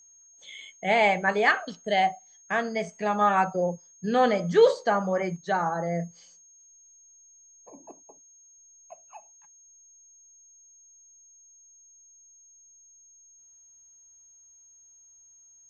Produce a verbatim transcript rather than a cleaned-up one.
Eh, ma le altre hanno esclamato: non è giusto amoreggiare.